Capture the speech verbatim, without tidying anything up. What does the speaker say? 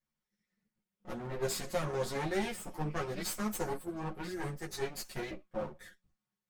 All'Università Moseley fu compagno di stanza del futuro presidente James K. Polk.